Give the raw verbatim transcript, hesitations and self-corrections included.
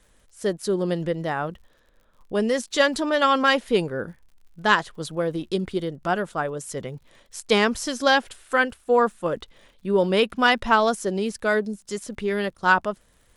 said Suleiman bin Daud. "When this gentleman on my finger," that was where the impudent butterfly was sitting, "stamps his left front forefoot, you will make my palace and these gardens disappear in a clap of